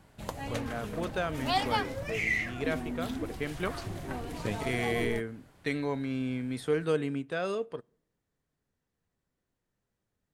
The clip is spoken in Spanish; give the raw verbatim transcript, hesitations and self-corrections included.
con la cuota mensual de mi gráfica, por ejemplo, sí. eh, tengo mi, mi sueldo limitado por